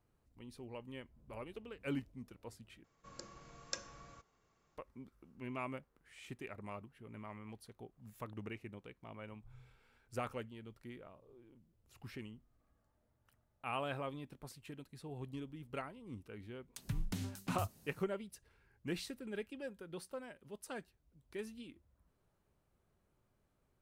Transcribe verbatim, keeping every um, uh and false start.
Oni jsou hlavně, hlavně to byli elitní trpaslíči. My máme šity armádu, že jo? Nemáme moc jako fakt dobrých jednotek, máme jenom základní jednotky a zkušený. Ale hlavně trpaslíči jednotky jsou hodně dobrý v bránění, takže... A jako navíc, než se ten regiment dostane odsaď ke zdi